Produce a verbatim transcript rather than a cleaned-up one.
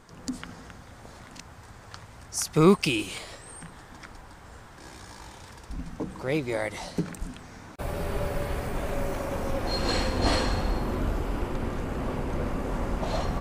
Spooky. Graveyard.